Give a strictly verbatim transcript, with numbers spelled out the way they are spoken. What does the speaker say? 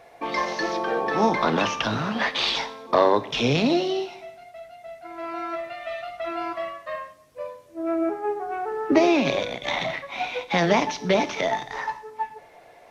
Oh, understand? Okay. There. That's better.